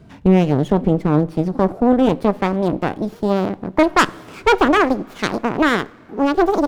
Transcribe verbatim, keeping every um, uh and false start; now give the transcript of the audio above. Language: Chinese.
因为有的时候平常其实会忽略这方面的一些规划。那讲到理财呃，那我来看这是一个